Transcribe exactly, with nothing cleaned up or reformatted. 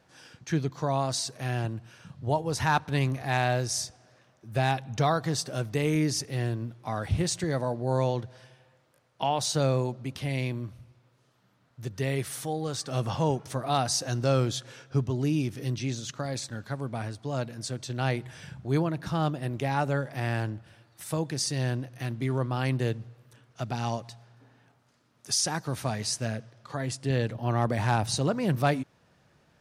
to the cross and what was happening as that darkest of days in our history of our world also became the day fullest of hope for us and those who believe in Jesus Christ and are covered by his blood. And so tonight, we want to come and gather and focus in and be reminded about the sacrifice that Christ did on our behalf. So let me invite you